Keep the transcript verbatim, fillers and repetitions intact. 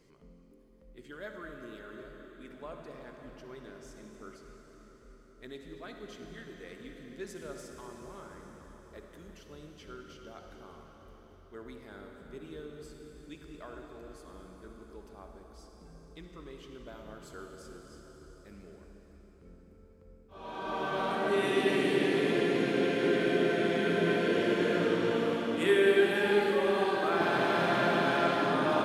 If you're ever in the area, we'd love to have you join us in person. And if you like what you hear today, you can visit us online at gooch lane church dot com, where we have videos, weekly articles on biblical topics, information about our services, and more.